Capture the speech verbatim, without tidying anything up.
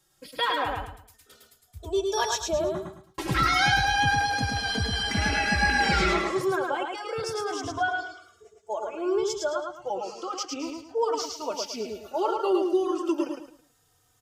Stara! Nie точно! Узнавай, как раздавать корни места, ком точки, корс точки, ордом корс дубр.